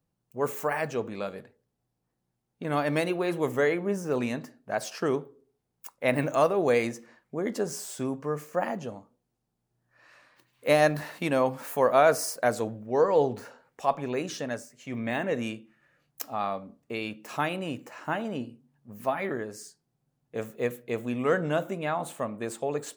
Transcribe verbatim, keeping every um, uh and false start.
We're fragile, beloved. You know, in many ways, we're very resilient. That's true. And in other ways, we're just super fragile. And, you know, for us as a world population, as humanity, um, a tiny, tiny virus, if, if, if we learn nothing else from this whole experience,